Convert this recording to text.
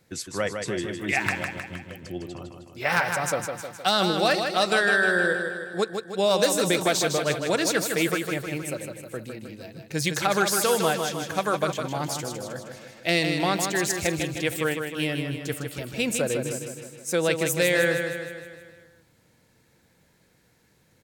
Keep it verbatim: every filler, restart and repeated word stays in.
It's great right too. too. Yeah. All the time. Yeah, it's awesome. Um, what, what other? What, what, well, this is a big question, but like, what is your favorite campaign setting for D and D then? Because you cover so much, you cover a bunch of monster lore, and monsters can be different in different campaign settings. So, like, is there?